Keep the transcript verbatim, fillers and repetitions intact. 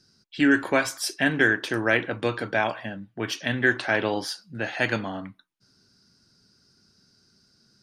He requests Ender to write a book about him, which Ender titles "The Hegemon".